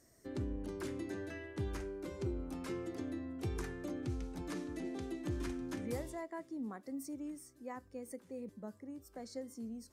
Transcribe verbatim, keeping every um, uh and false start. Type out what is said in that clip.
real जायका की mutton series या आप कह सकते हैं बकरीद स्पेशल सीरीज